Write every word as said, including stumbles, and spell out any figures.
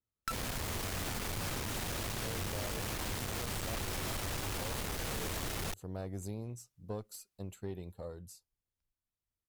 For magazines, books, and trading cards.